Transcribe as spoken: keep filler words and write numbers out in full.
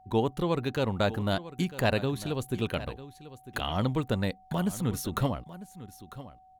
ഗോത്രവർഗ്ഗക്കാർ ഉണ്ടാക്കുന്ന ഈ കരകൗശല വസ്തുക്കൾ കണ്ടോ? കാണുമ്പോൾ തന്നെ മനസ്സിനൊരു സുഖമാണ്.